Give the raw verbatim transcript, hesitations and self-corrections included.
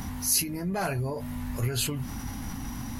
Sin embargo, resultó